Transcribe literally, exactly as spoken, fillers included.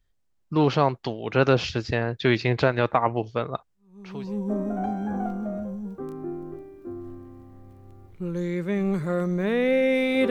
路上堵着的时间就已经占掉大部分了。出现 Leaving her maid